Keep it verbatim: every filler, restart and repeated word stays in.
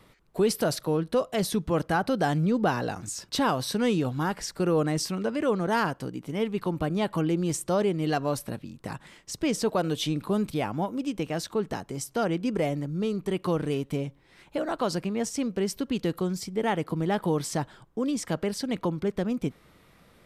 Questo ascolto è supportato da New Balance. Ciao, sono io, Max Corona, e sono davvero onorato di tenervi compagnia con le mie storie nella vostra vita. Spesso quando ci incontriamo mi dite che ascoltate storie di brand mentre correte. È una cosa che mi ha sempre stupito, è considerare come la corsa unisca persone completamente